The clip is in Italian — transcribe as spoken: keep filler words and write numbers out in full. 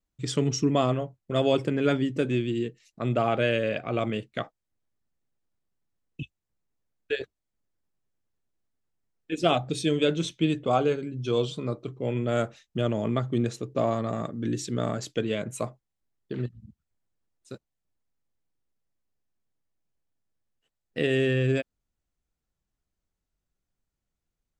che sono musulmano, una volta nella vita devi andare alla Mecca. Sì. Esatto, sì, un viaggio spirituale e religioso. Sono andato con eh, mia nonna, quindi è stata una bellissima esperienza. Che mi- sì. E